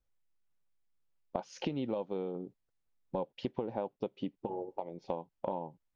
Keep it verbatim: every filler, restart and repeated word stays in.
막 스키니 러브 뭐 people help the people 하면서 어